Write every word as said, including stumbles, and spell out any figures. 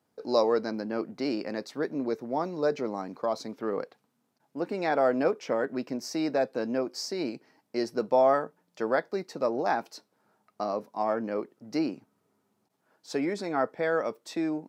lower than the note D, and it's written with one ledger line crossing through it. Looking at our note chart, we can see that the note C is the bar directly to the left of our note D. So using our pair of two